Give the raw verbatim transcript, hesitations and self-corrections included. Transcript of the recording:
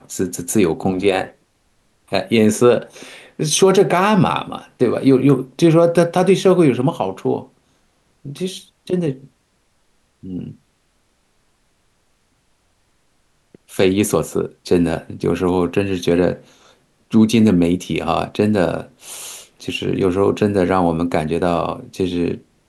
自自自由空间，哎，隐私，说这干嘛嘛，对吧？有有，就说他他对社会有什么好处？这是真的，嗯，匪夷所思，真的，有时候真是觉得，如今的媒体哈、真的，就是有时候真的让我们感觉到，就是